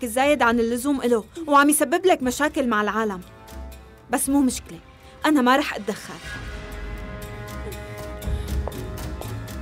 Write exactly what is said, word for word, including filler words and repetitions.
زايد عن اللزوم إله وعم يسبب لك مشاكل مع العالم. بس مو مشكلة، أنا ما رح أتدخل.